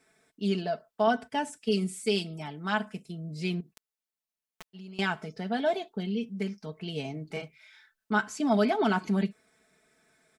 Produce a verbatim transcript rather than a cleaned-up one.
il podcast che insegna il marketing gentile allineato ai tuoi valori e quelli del tuo cliente. Ma Simo, vogliamo un attimo ricordare